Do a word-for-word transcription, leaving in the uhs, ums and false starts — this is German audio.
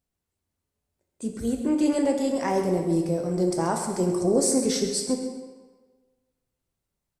Die Briten gingen dagegen eigene Wege und entwarfen den großen geschützten